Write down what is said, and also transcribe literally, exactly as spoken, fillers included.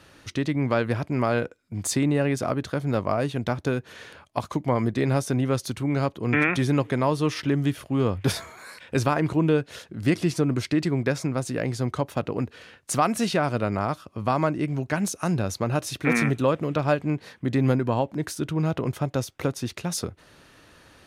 bestätigen, weil wir hatten mal ein zehnjähriges Abi-Treffen, da war ich und dachte, ach guck mal, mit denen hast du nie was zu tun gehabt und mhm. die sind noch genauso schlimm wie früher. Das, es war im Grunde wirklich so eine Bestätigung dessen, was ich eigentlich so im Kopf hatte. Und zwanzig Jahre danach war man irgendwo ganz anders. Man hat sich plötzlich mhm. mit Leuten unterhalten, mit denen man überhaupt nichts zu tun hatte und fand das plötzlich klasse.